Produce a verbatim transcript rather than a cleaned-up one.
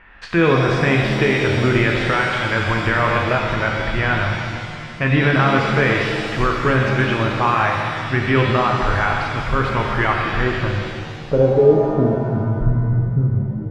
still in the same state of moody abstraction as when Darrow had left him at the piano, and even Anna's face, to her friend's vigilant eye, revealed not, perhaps, a personal preoccupation, but a vague